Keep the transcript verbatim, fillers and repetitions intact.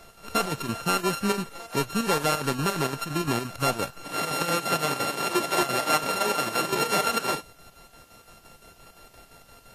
Publishing congressman will not allow the memo to be made public.